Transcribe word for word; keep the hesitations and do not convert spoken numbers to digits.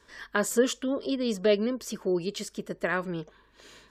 а също и да избегнем психологическите травми.